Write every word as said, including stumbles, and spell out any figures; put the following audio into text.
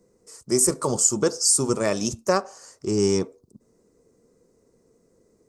Debe ser como súper surrealista. eh,